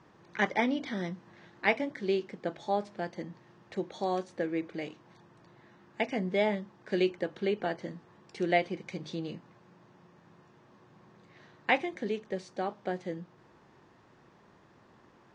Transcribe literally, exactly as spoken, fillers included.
At any time, I can click the pause button to pause the replay. I can then click the play button to let it continue. I can click the stop button